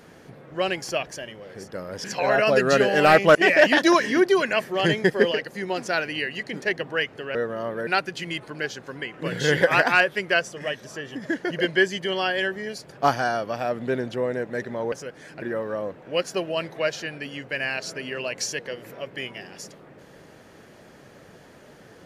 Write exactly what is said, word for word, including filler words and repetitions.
Running sucks anyways. It does. It's hard on the running, joint. And I play. Yeah, you do it. You do enough running for like a few months out of the year. You can take a break the rest. Around, right? Not that you need permission from me, but I, I think that's the right decision. You've been busy doing a lot of interviews? I have. I have been enjoying it, making my way to the video road. What's the one question that you've been asked that you're like sick of, of being asked?